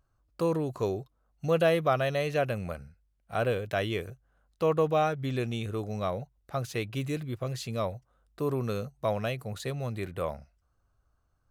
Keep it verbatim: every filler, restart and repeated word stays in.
तरुखौ मोदाय बानायनाय जादोंमोन आरो दायो तड'बा बिलोनि रुगुङाव फांसे गिदिर बिफां सिङाव तरुनो बावनाय गंसे मन्दिर दं।